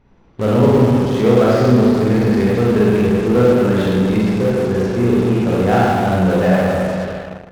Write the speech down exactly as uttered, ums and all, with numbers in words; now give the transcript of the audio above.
La nova construcció va ser un dels primers exemples d'arquitectura renaixentista d'estil italià a Anglaterra.